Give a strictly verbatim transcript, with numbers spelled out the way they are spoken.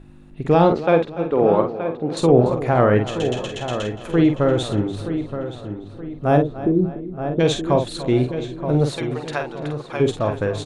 He glanced out of the door and saw a carriage. Three persons. Lansky, Grzkowski, and the superintendent of the post office.